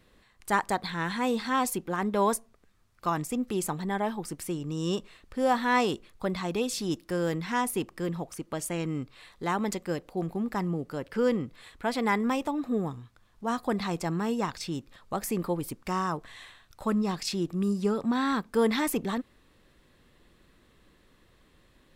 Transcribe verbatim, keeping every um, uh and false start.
จะจัดหาให้ห้าสิบล้านโดสก่อนสิ้นปีสองพันห้าร้อยหกสิบสี่นี้เพื่อให้คนไทยได้ฉีดเกินห้าสิบเกิน หกสิบเปอร์เซ็นต์ แล้วมันจะเกิดภูมิคุ้มกันหมู่เกิดขึ้นเพราะฉะนั้นไม่ต้องห่วงว่าคนไทยจะไม่อยากฉีดวัคซีนโควิด สิบเก้า คนอยากฉีดมีเยอะมากเกินห้าสิบล้าน